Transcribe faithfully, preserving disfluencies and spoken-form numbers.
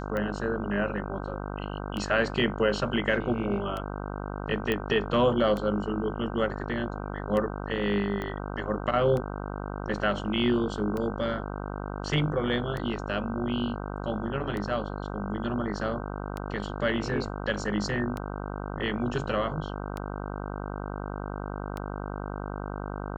se pueden hacer de manera remota y, y sabes que puedes aplicar como a, de, de, de todos lados, a los, los lugares que tengan como mejor, eh, mejor pago, Estados Unidos, Europa, sin problema, y está muy, como muy normalizado, ¿sabes? Como muy normalizado que esos países sí. tercericen eh, muchos trabajos.